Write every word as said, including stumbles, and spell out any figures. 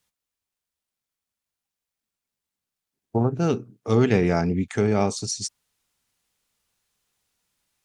Bu arada öyle yani bir köy ağası